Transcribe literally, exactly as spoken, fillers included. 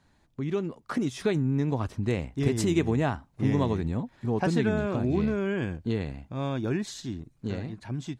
뭐 이런 큰 이슈가 있는 것 같은데 예, 대체 이게 뭐냐 궁금하거든요. 예. 이거 어떤 사실은 얘기입니까? 오늘 예. 어, 열 시 예. 잠시